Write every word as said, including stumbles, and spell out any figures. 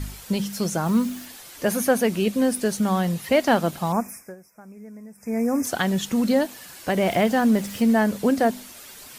nicht zusammen. Das ist das Ergebnis des neuen Väterreports des Familienministeriums, eine Studie, bei der Eltern mit Kindern unter